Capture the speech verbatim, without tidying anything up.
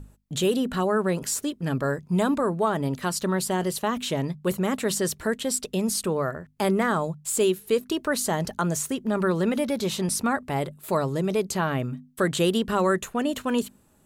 J D Power ranks Sleep Number number one in customer satisfaction with mattresses purchased in-store. And now, save fifty percent on the Sleep Number Limited Edition Smart Bed for a limited time. For J D Power twenty twenty-three